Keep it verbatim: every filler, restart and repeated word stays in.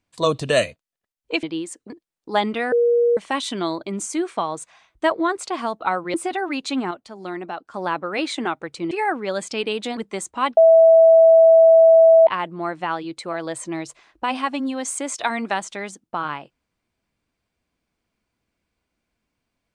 Flow today. If it is lender professional in Sioux Falls that wants to help our real consider reaching out to learn about collaboration opportunities. If you're a real estate agent with this podcast, add more value to our listeners by having you assist our investors by